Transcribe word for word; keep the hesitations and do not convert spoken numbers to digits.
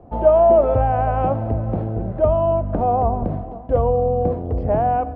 Don't laugh, don't cough, don't tap.